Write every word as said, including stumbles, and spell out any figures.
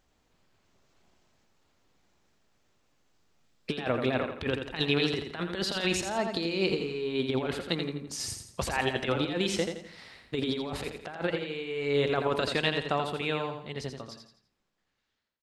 Claro, claro, pero al nivel de tan personalizada que eh, llegó al... en- o sea, la teoría dice de que llegó a afectar eh, las votaciones de Estados Unidos en ese entonces.